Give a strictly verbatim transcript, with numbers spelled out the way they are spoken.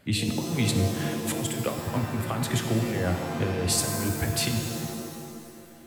i sin undervisning for at støtte op om den franske skolelærer Samuel Paty.